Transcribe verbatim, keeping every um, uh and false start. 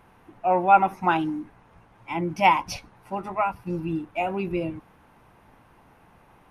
or one of mine, and that photograph will be everywhere.